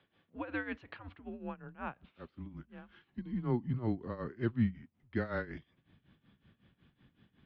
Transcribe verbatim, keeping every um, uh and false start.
whether it's a comfortable one or not. Absolutely. Yeah. You know, you know, you know uh, every guy